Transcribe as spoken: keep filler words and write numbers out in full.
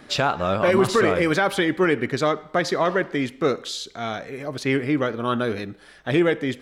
chat though. It was brilliant. Say. It was absolutely brilliant because I basically I read these books. Uh, obviously, he wrote them, and I know him. And he read these